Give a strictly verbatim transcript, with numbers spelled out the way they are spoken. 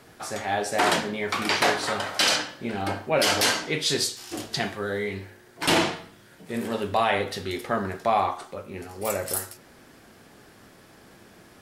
that has that in the near future, so, you know, whatever. It's just temporary, and didn't really buy it to be a permanent box, but, you know, whatever.